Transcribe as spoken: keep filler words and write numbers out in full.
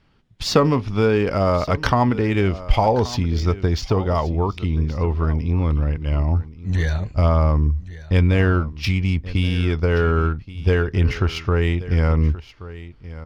some of the uh, some accommodative the, uh, policies accommodative that they still got working still over got in England right now. Yeah. Um, yeah. And their G D P, and their, their, G D P, their, their interest rate, their and interest rate, yeah.